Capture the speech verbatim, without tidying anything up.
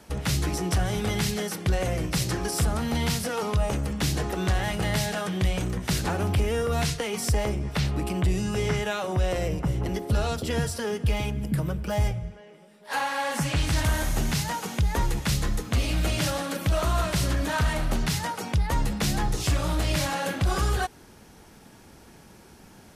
Freezing time in this place till the sun is away, like a magnet on me. I don't care what they say, we can do it our way. And if love's just a game, then come and play. Aziza, meet me on the floor tonight. Show me how to move.